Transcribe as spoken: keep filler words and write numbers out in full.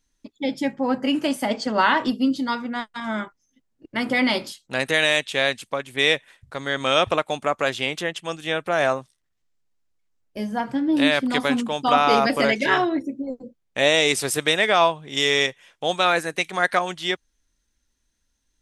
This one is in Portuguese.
É tipo trinta e sete lá e vinte e nove na, na internet. Na internet, é, a gente pode ver com a minha irmã pra ela comprar pra gente, e a gente manda o dinheiro pra ela. É, Exatamente. porque pra Nossa, gente muito top. Aí comprar vai por ser aqui. legal isso aqui. É, isso vai ser bem legal. E vamos, mas né, tem que marcar um dia